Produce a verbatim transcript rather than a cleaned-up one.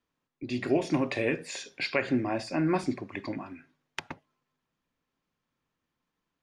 Die großen Hotels sprechen meist ein Massenpublikum an.